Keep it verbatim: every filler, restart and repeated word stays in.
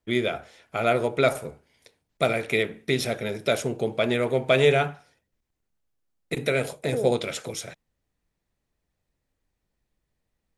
vida a largo plazo para el que piensa que necesitas un compañero o compañera, entran en, en juego otras cosas.